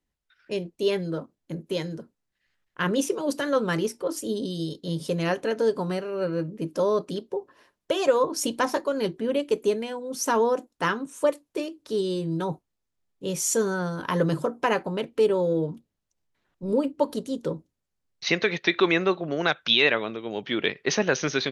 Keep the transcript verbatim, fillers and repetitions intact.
Entiendo, entiendo. A mí sí me gustan los mariscos y en general trato de comer de todo tipo, pero sí pasa con el piure que tiene un sabor tan fuerte que no. Es ah, a lo mejor para comer, pero muy poquitito. Siento que estoy comiendo como una piedra cuando como piure. Esa es la sensación